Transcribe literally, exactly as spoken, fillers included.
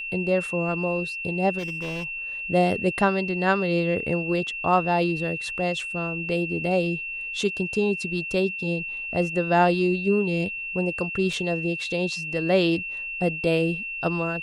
and therefore most inevitable, that the common denominator in which all values are expressed from day to day should continue to be taken as the value unit when the completion of the exchange is delayed a day, a month,